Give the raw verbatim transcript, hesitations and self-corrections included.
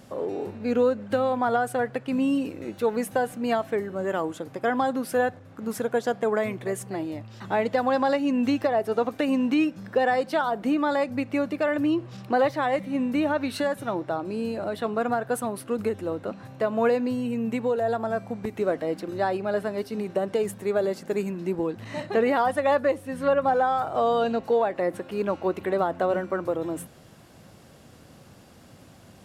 विरोध मला असं वाटतं की मी चोवीस तास मी या फील्डमध्ये राहू शकते, कारण मला दुसऱ्यात दुसरं कशात तेवढा इंटरेस्ट नाही आहे. आणि त्यामुळे मला हिंदी करायचं होतं. फक्त हिंदी करायच्या आधी मला एक भीती होती, कारण मी मला शाळेत हिंदी हा विषयच नव्हता. मी शंभर मार्क संस्कृत घेतलं होतं, त्यामुळे मी हिंदी बोलायला मला खूप भीती वाटायची. म्हणजे आई मला सांगायची निदान त्या इस्त्रीवाल्याची तरी हिंदी बोल. तर ह्या सगळ्या बेसिसवर मला नको वाटायचं की नको, तिकडे वातावरण पण बरं नसतं.